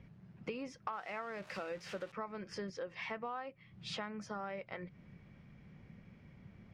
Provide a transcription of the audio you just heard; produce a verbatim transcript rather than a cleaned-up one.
These are area codes for the provinces of Hebei, Shanxi, and